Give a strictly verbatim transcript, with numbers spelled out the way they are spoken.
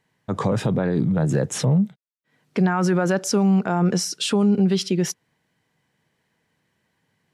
Verkäufer bei der Übersetzung? Genau, also Übersetzung ähm, ist schon ein wichtiges